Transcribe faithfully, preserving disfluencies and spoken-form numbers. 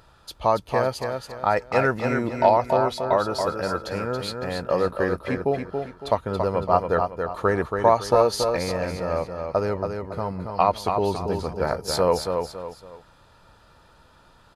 podcast. I interview, I interview authors, artists, artists, and entertainers, and, and other creative people, people talking to them about their, their creative process and uh, how they overcome obstacles and things like that. So.